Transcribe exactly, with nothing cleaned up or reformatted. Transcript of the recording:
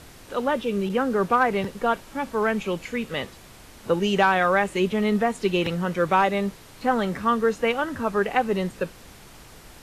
alleging the younger Biden got preferential treatment. The lead I R S agent investigating Hunter Biden telling Congress they uncovered evidence the